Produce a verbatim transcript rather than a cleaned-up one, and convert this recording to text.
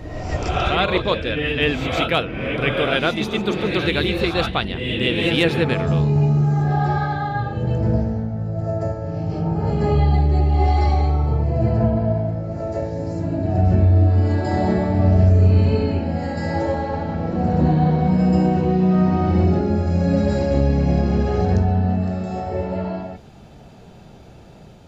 Harry Potter, el musical, recorrerá distintos puntos de Galicia y de España. Deberías de verlo.